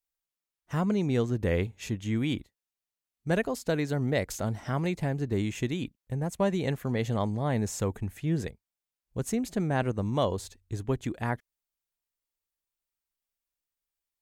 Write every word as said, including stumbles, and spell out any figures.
How many meals a day should you eat? Medical studies are mixed on how many times a day you should eat, and that's why the information online is so confusing. What seems to matter the most is what you actually